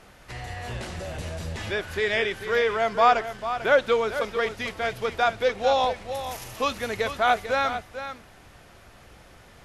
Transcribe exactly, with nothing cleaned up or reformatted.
fifteen eighty-three, Rambotic. They're doing some great defense with that big wall. Who's going to get past them?